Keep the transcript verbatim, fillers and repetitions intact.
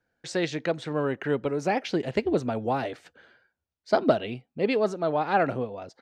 conversation comes from a recruit, but it was actually I think it was my wife. Somebody, maybe it wasn't my wife. I don't know who it was.